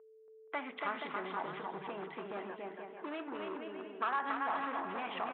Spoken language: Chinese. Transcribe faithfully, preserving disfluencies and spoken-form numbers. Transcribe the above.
但是长时间的话，我是不建议推荐的，因为你麻辣烫饺是里面少